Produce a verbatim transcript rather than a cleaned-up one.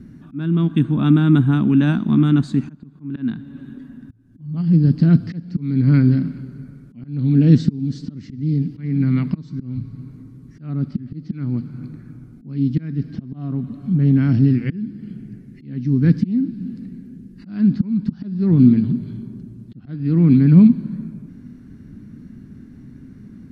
ما الموقف أمام هؤلاء وما نصيحتكم لنا؟ والله إذا تأكدتم من هذا وأنهم ليسوا مسترشدين وإنما قصدهم إثارة الفتنة وإيجاد التضارب بين أهل العلم في أجوبتهم فأنتم تحذرون منهم تحذرون منهم